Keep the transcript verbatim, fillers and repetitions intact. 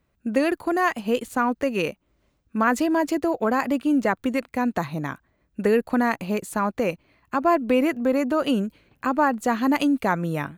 ᱫᱟᱹᱲ ᱠᱷᱚᱱᱟᱜ ᱦᱮᱡ ᱥᱟᱶᱛᱮᱜᱮ ᱢᱟᱡᱷᱮ ᱢᱟᱡᱷᱮ ᱫᱚ ᱚᱲᱟᱜ ᱨᱮᱜᱤᱧ ᱡᱟᱹᱯᱤᱫᱮᱫ ᱠᱟᱱ ᱛᱟᱦᱮᱱᱟ᱾ ᱫᱟᱹᱲ ᱠᱷᱚᱱᱟᱜ ᱦᱮᱡ ᱥᱟᱶᱛᱮ ᱟᱵᱟᱨ ᱵᱮᱨᱮᱫ ᱵᱮᱨᱮᱫᱚᱜ ᱤᱧ ᱟᱵᱟᱨ ᱡᱟᱦᱟᱱᱟᱜ ᱤᱧ ᱠᱟᱹᱢᱤᱭᱟ᱾